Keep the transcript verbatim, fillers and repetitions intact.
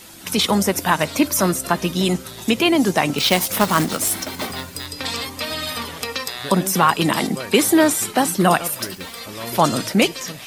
umsetzbare Tipps und Strategien, mit denen du dein Geschäft verwandelst. Und zwar in ein Business, das läuft. Von und mit